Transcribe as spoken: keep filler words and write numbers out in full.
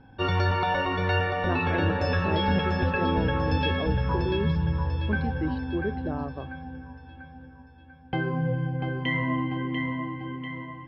Nach einiger Zeit hatte sich der Morgennebel aufgelöst und die Sicht wurde klarer.